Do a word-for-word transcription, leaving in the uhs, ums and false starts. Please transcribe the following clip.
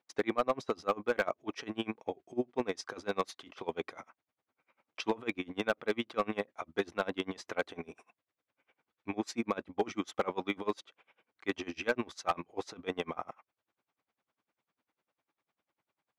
Striemannom sa zaoberá učením o úplnej skazenosti človeka. Človek je nenapraviteľne a beznádejne stratený. Musí mať Božiu spravodlivosť, keďže žiadnu sám o sebe nemá.